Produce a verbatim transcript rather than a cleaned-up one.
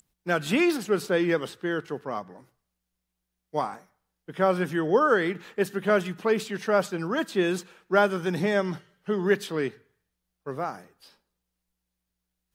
Now, Jesus would say you have a spiritual problem. Why? Because if you're worried, it's because you place your trust in riches rather than him who richly provides.